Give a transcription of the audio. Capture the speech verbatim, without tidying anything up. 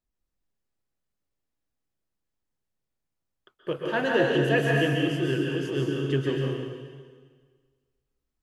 不，他那个比赛时间不是不是就是说